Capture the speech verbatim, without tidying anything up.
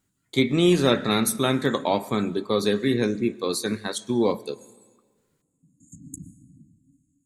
Kidneys are transplanted often because every healthy person has two of them.